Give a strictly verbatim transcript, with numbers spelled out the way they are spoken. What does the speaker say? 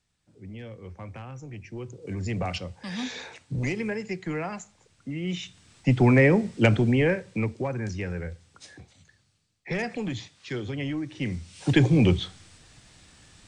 një fantazëm që quhet Lulzim Basha. Ngjelim tani te ky rast i ti turneu Lam të mire në kuadrin e zgjedhjeve. Hera e fundit që zonja Juri Kim fute hundët